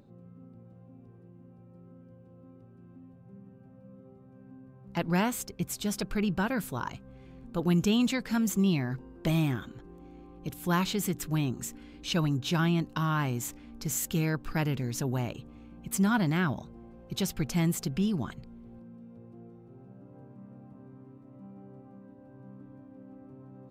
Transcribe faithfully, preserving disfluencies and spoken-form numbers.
At rest, it's just a pretty butterfly, but when danger comes near, bam! It flashes its wings, showing giant eyes to scare predators away. It's not an owl, it just pretends to be one.